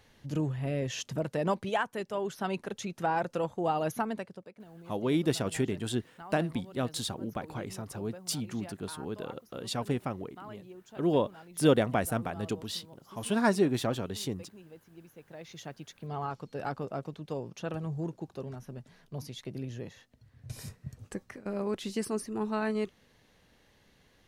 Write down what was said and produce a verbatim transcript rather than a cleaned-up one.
druhé, štvrté, no piaté to už sa mi krčí tvár trochu, ale same takéto pekné umiestnenie。好，唯一的小缺点就是单笔要至少五百块以上才会计入这个所谓的呃消费范围里面。如果只有两百、三百那就不行了。好，所以它还是有一个小小的陷阱。krajšie šatičky mala ako, ako, ako túto červenú húrku, ktorú na sebe nosíš, keď lyžuješ. Tak uh, určite som si mohla aj nie...